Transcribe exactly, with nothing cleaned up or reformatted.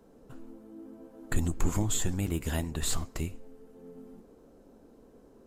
que nous pouvons semer les graines de santé